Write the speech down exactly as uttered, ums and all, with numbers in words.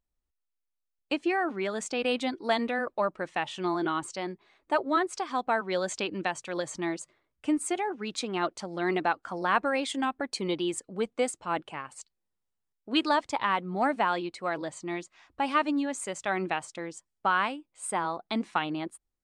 If you're a real estate agent, lender, or professional in Austin that wants to help our real estate investor listeners, consider reaching out to learn about collaboration opportunities with this podcast. We'd love to add more value to our listeners by having you assist our investors buy, sell, and finance